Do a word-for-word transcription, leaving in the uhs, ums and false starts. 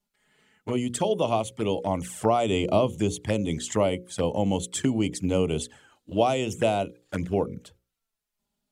Well, you told the hospital on Friday of this pending strike, so almost two weeks' notice. Why is that important?